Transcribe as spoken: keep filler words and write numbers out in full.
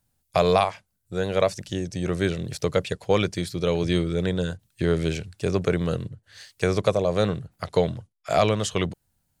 αλλά δεν γράφτηκε τη Eurovision. Γι' αυτό κάποια quality του τραγουδιού δεν είναι Eurovision και δεν το περιμένουν και δεν το καταλαβαίνουν ακόμα. Άλλο ένα σχόλιο